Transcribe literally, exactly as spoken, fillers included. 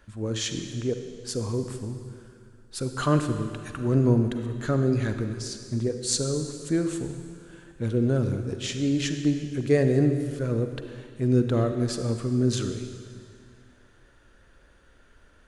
was she, and yet so hopeful, so confident at one moment of her coming happiness, and yet so fearful at another that she should be again enveloped in the darkness of her misery.